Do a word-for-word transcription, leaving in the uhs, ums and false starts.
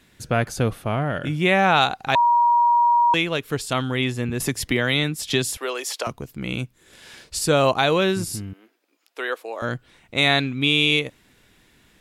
It's back so far. Yeah. I like for some reason this experience just really stuck with me. So I was mm-hmm. three or four, and me